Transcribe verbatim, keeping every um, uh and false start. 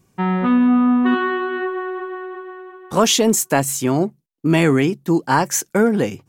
Prochaine station, Mary to Axe Early.